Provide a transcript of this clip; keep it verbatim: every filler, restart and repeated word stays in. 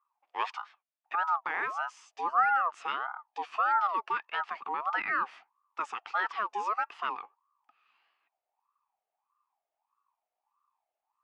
Richtig. Blöderweise Steven und Sam die fehlende Lücke einfach immer wieder auf. Das erklärt halt diese Rückfälle.